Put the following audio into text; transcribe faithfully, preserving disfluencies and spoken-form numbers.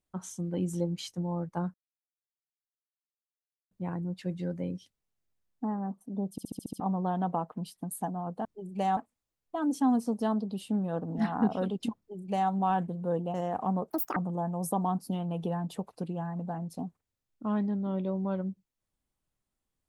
aslında izlemiştim orada. Yani o çocuğu değil. Evet, geçmiş anılarına bakmıştın sen orada. İzleyen yanlış anlaşılacağını da düşünmüyorum ya. Öyle çok izleyen vardır böyle anı, anılarını. O zaman tüneline giren çoktur yani bence. Aynen öyle, umarım.